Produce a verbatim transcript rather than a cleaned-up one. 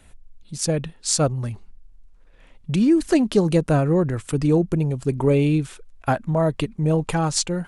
he said suddenly. "Do you think you'll get that order for the opening of the grave at Market Milcaster?"